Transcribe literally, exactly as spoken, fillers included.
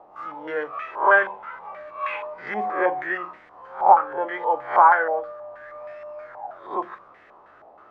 Yeah, when this ugly pandemic of virus took